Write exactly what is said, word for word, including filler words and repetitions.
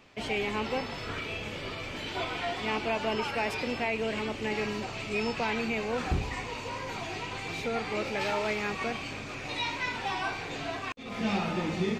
यहाँ पर यहाँ पर अब अलिशा आइसक्रीम खाएगी और हम अपना जो नींबू पानी है वो, शोर बहुत लगा हुआ है यहाँ पर।